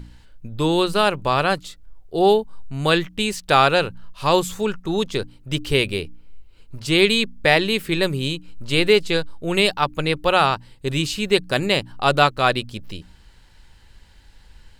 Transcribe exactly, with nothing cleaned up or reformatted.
दो ज्हार बारां च, ओह् मल्टी-स्टारर हाउसफुल टू च दिक्खे गे, जेह्‌ड़ी पैह्‌ली फिल्म ही जेह्‌दे च उ'नें अपने भ्राऽ रिशी दे कन्नै अदाकारी कीती।